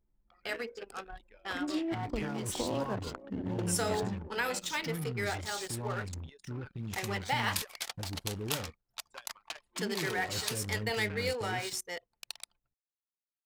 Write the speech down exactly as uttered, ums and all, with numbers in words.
everything on the um, history. So when I was trying to figure out how this worked, I went back to the directions, and then I realized that